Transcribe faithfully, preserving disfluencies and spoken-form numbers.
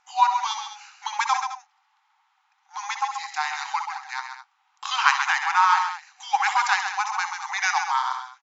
คนมึงมึงไม่ต้องมึงไม่ต้องเสียใจนะคนแบบเนี้ยคือหายไปไหนก็ได้กูไม่เข้าใจว่าทำไมมึงไม่เดินออกมา